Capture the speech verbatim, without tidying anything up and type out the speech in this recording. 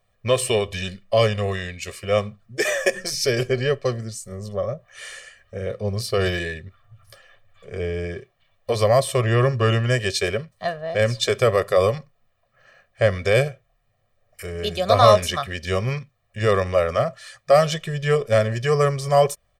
Nasıl o değil? Aynı oyuncu falan şeyleri yapabilirsiniz bana. Ee, onu söyleyeyim. Ee, o zaman soruyorum bölümüne geçelim. Evet. Hem chat'e bakalım hem de e, daha altına. önceki videonun yorumlarına. Daha önceki video yani videolarımızın altına